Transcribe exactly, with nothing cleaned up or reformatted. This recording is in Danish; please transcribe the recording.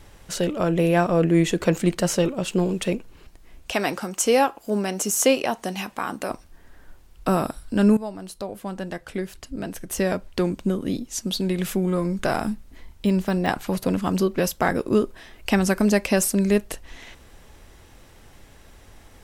selv og lære at løse konflikter selv og sådan nogle ting. Kan man komme til at romantisere den her barndom? Og når nu, hvor man står foran den der kløft, man skal til at dumpe ned i, som sådan en lille fugleunge, der inden for en nær forestående fremtid bliver sparket ud, kan man så komme til at kaste sådan lidt